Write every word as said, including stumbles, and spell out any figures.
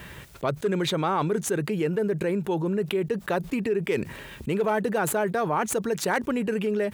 பத்து நிமிஷமா அமிர்த்சருக்கு எந்தெந்த ட்ரெயின் போகும்னு கேட்டு கத்திட்டு இருக்கேன். நீங்க பாட்டுக்கு அசால்ட்டா வாட்ஸ்அப்ல சேட் பண்ணிட்டு இருக்கீங்களே.